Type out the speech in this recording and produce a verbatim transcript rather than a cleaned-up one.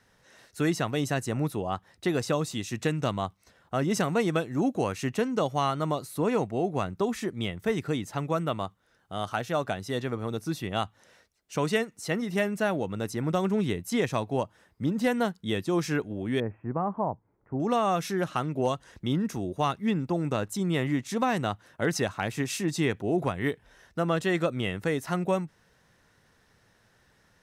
所以想问一下节目组啊，这个消息是真的吗？啊，也想问一问，如果是真的话，那么所有博物馆都是免费可以参观的吗？啊，还是要感谢这位朋友的咨询啊。首先，前几天在我们的节目当中也介绍过，明天呢，也就是五月十八号，除了是韩国民主化运动的纪念日之外呢，而且还是世界博物馆日。那么这个免费参观